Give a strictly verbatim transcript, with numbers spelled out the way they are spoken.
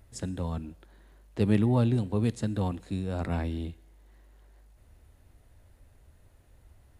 สันดรแต่ไม่รู้ว่าเรื่องพระเวสสันดรคืออะไร